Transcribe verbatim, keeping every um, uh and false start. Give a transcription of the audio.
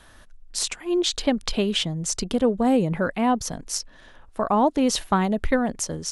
Strange temptations to get away in her absence, for all these fine appearances